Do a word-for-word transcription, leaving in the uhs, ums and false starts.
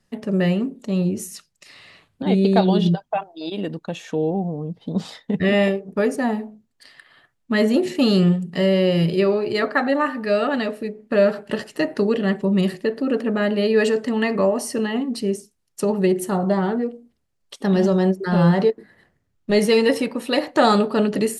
também tem isso. Aí fica longe E, da família, do cachorro, enfim. é, pois é. Mas enfim, é, eu, eu acabei largando, eu fui para arquitetura, né? Por minha arquitetura, eu trabalhei e hoje eu tenho um negócio, né, de sorvete saudável, que tá mais ou menos na Sim. área. Mas eu ainda fico flertando com a nutri